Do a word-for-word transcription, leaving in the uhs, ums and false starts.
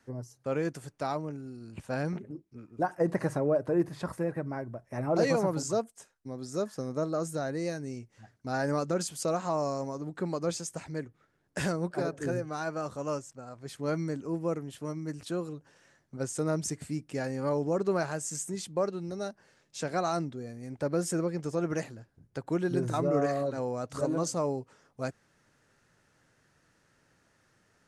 مثلا. طريقته في التعامل، فاهم. لا انت كسواق، طريقه الشخص اللي يركب معاك بقى، يعني هقول لك ايوه، مثلا ما في مره. بالظبط ما بالظبط انا ده اللي قصدي عليه يعني. ما يعني ما اقدرش بصراحة، ما- ممكن ما اقدرش استحمله. ممكن اتخانق معاه بقى، خلاص بقى مش مهم الاوبر، مش مهم الشغل، بس انا امسك فيك يعني. وبرضه ما يحسسنيش برضه ان انا شغال عنده، يعني انت بس دماغك انت طالب رحلة، انت كل اللي انت عامله رحلة بالظبط، ده اللي وهتخلصها و...